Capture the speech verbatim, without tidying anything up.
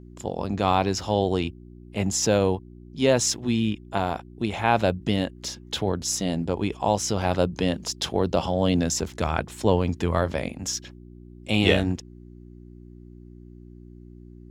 and God is holy. And so, yes, we uh, we have a bent towards sin, but we also have a bent toward the holiness of God flowing through our veins. And